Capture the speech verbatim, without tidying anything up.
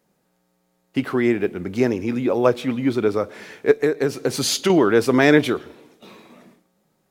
He created it in the beginning. He lets you use it as a, as, as a steward, as a manager.